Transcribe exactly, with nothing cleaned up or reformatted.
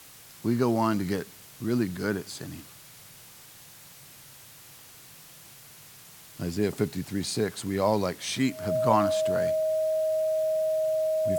we go on to get really good at sinning. Isaiah fifty-three six, we all like sheep have gone astray. We've